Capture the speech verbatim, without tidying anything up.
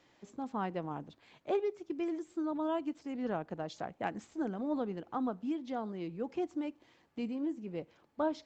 fayda vardır. Elbette ki belirli sınırlamalar getirebilir arkadaşlar. Yani sınırlama olabilir ama bir canlıyı yok etmek dediğimiz gibi başka